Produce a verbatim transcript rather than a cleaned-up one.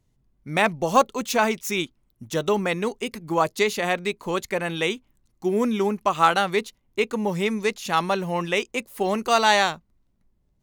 ਮੈਂ ਬਹੁਤ ਉਤਸ਼ਾਹਿਤ ਸੀ ਜਦੋਂ ਮੈਨੂੰ ਇੱਕ ਗੁਆਚੇ ਸ਼ਹਿਰ ਦੀ ਖੋਜ ਕਰਨ ਲਈ ਕੁਨ ਲੂਨ ਪਹਾੜਾਂ ਵਿੱਚ ਇੱਕ ਮੁਹਿੰਮ ਵਿੱਚ ਸ਼ਾਮਲ ਹੋਣ ਲਈ ਇੱਕ ਫੋਨ ਕਾਲ ਆਇਆ।